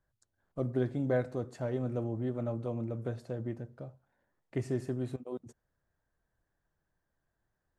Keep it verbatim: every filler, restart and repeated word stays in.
और breaking bad तो अच्छा ही, मतलब वो भी वन ऑफ द मतलब बेस्ट है अभी तक का, किसी से भी सुनो।